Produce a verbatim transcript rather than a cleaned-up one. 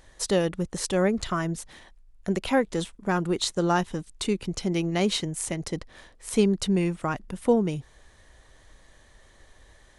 stirred with the stirring times, and the characters round which the life of two contending nations centred seemed to move right before me.